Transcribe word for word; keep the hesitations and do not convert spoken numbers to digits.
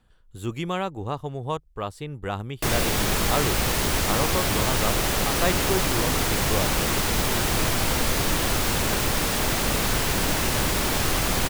যোগীমাৰা গুহাসমূহত প্ৰাচীন ব্ৰাহ্মী শিলালিপি আৰু ভাৰতত জনাজাত আটাইতকৈ পুৰণি চিত্ৰ আছে।